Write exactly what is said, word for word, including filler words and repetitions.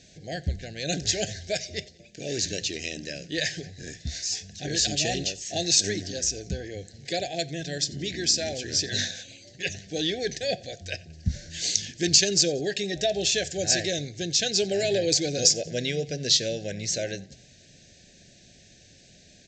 Mark would come in. I'm joined by you. You always got your hand out. Yeah. I'm, some I'm change. On, on the street, yes. Uh, there you go. Got to augment our meager salaries right. here. Well, you would know about that. Vincenzo, working a double shift once Hi. again. Vincenzo Morello is with us. When you opened the show, when you started